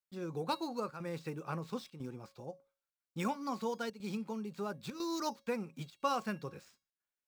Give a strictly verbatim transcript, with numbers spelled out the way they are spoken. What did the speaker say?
じゅうごカ国が加盟しているあの組織によりますと、日本の相対的貧困率は じゅうろくてんいちパーセント です。